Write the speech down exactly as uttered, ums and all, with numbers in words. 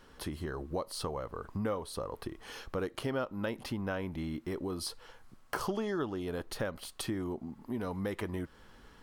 here whatsoever. No subtlety. But it came out in nineteen ninety. It was clearly an attempt to, you know, make a new